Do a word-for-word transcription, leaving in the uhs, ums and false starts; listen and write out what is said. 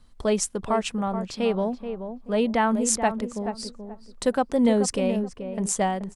placed the parchment on the table, laid down his spectacles, took up the nosegay, and said,